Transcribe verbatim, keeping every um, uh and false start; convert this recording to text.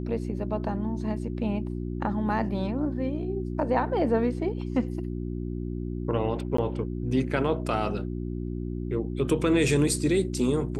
precisa botar nos recipientes arrumadinhos e fazer a mesa, viu? Pronto, pronto. Dica anotada. Eu, eu tô planejando isso direitinho,